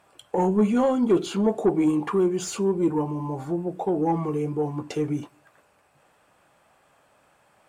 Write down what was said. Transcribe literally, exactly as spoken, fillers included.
Obuyonjo kimu ku bintu ebisuubirwa mu muvubuka ow'omulembe Omutebi.